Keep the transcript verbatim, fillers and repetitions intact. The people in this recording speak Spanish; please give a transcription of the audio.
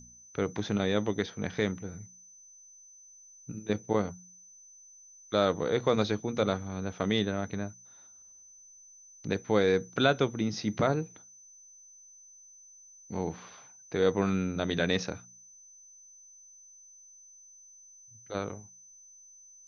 pero puse Navidad porque es un ejemplo. Después, claro, pues, es cuando se junta la, la familia, más que nada. Después, de plato principal, uf, te voy a poner una milanesa. Claro.